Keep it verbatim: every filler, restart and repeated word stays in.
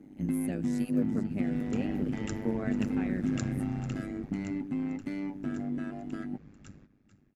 and so she would prepare daily for the fire drills.